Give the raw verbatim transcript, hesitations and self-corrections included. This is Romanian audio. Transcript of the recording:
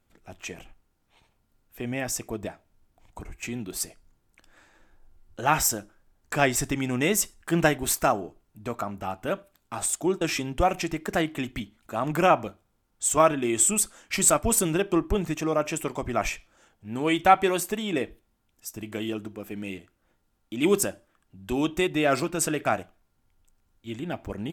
la cer. Femeia se codea, crucindu-se. Lasă, că ai să te minunezi când ai gusta-o. Deocamdată, ascultă și întoarce-te cât ai clipi, că am grabă. Soarele e sus și s-a pus în dreptul pântecelor acestor copilași. Nu uita pirostriile, strigă el după femeie. Iliuță, du-te de ajută să le care. Ilina porni